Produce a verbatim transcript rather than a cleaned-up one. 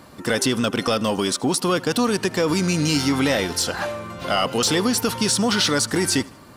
декоративно-прикладного искусства, которые таковыми не являются. А после выставки сможешь раскрыть